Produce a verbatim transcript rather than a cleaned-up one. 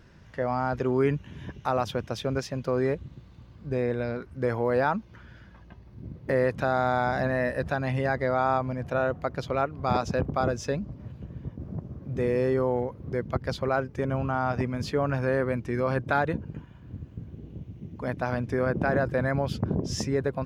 que van a atribuir a la subestación de ciento diez de, de Jovellanos. Esta, esta energía que va a administrar el parque solar va a ser para el C E N. De ello, el parque solar tiene unas dimensiones de veintidós hectáreas. Con estas veintidós hectáreas tenemos siete